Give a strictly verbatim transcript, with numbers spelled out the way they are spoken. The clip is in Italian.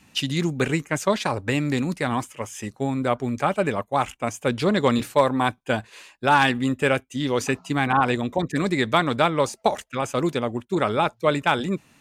Amici di Rubrica Social, benvenuti alla nostra seconda puntata della quarta stagione con il format live interattivo settimanale con contenuti che vanno dallo sport, la salute, la cultura, l'attualità, l'in-